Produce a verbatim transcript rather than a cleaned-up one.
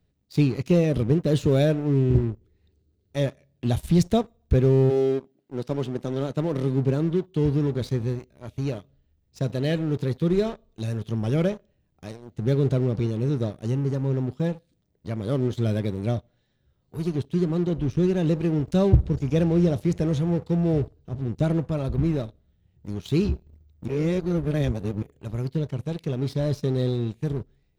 Sí, es que reventa eso, es, mm, es la fiesta, pero no estamos inventando nada, estamos recuperando todo lo que se de- hacía. O sea, tener nuestra historia, la de nuestros mayores. Ay, Te voy a contar una pequeña anécdota. Ayer me llamó una mujer, ya mayor, no sé la edad que tendrá. Oye, que estoy llamando a tu suegra, le he preguntado porque queremos ir a la fiesta, no sabemos cómo apuntarnos para la comida. Digo, sí. Digo, "Eh, creo que la para visto en el cartel que la misa es en el cerro.